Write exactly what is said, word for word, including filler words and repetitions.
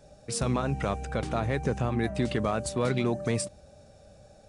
सम्मान प्राप्त करता है तथा मृत्यु के बाद स्वर्ग लोक में